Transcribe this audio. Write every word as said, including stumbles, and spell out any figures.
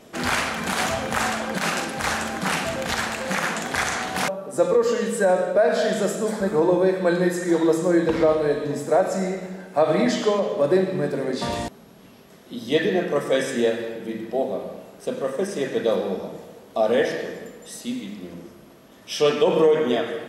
Запрошується перший заступник голови Хмельницької обласної державної адміністрації Гаврішко Вадим Дмитрович. Єдина професія від Бога – це професія педагога, а решту всі від нього. Що доброго дня!